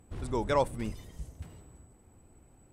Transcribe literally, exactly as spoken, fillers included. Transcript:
Let's go. Get off me.